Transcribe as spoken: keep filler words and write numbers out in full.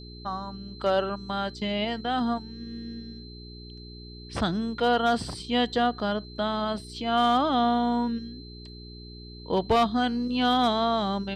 कर्म चेदहम् शंकरस्य च कर्ता स्याम् उपहन्यामि